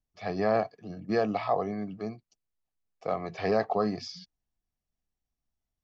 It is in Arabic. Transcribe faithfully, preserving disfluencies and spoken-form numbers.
متهيأ البيئة اللي حوالين البنت، تبقى متهيأ كويس.